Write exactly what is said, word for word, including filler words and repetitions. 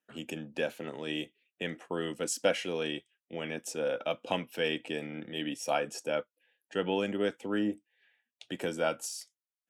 He can definitely improve, especially when it's a, a pump fake and maybe sidestep dribble into a three, because that's